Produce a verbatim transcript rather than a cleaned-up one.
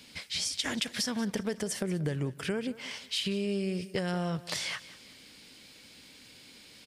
Și zice, a început să mă întrebe tot felul de lucruri și uh,